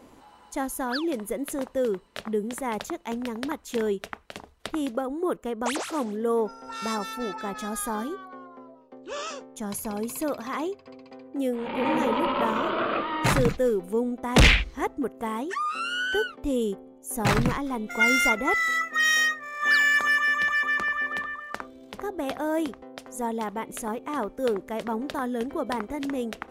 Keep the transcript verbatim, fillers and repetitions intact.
Chó sói liền dẫn sư tử đứng ra trước ánh nắng mặt trời. Thì bỗng một cái bóng khổng lồ bao phủ cả chó sói. Chó sói sợ hãi, nhưng cũng ngay lúc đó, sư tử vung tay hất một cái, tức thì sói ngã lăn quay ra đất. Các bé ơi, do là bạn sói ảo tưởng cái bóng to lớn của bản thân mình